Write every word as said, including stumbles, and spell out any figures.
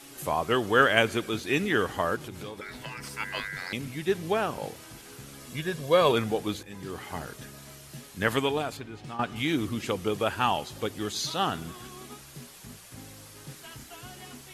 Father, whereas it was in your heart to build a house, you did well. You did well in what was in your heart. Nevertheless, it is not you who shall build the house, but your son